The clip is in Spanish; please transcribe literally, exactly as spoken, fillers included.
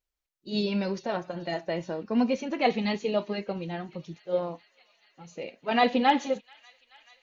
y me gusta bastante hasta eso. Como que siento que al final sí lo pude combinar un poquito, no sé. Bueno, al final sí